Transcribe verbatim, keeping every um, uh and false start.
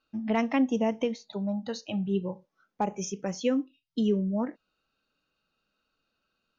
gran cantidad de instrumentos en vivo, participación y humor.